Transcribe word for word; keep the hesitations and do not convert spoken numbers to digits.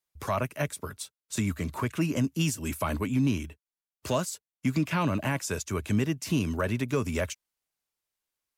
product experts, so you can quickly and easily find what you need. Plus, you can count on access to a committed team ready to go the extra.